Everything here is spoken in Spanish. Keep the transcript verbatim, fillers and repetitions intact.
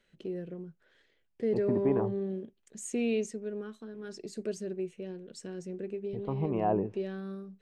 aquí de Roma. Es Pero filipino. mm, sí, súper majo además y súper servicial. O sea, siempre que Son viene geniales. limpia.